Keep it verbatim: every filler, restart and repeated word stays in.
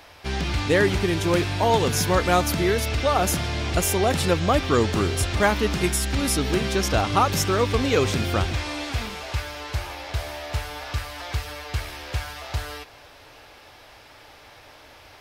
There you can enjoy all of SmartMouth's beers, plus a selection of microbrews crafted exclusively just a hop's throw from the oceanfront.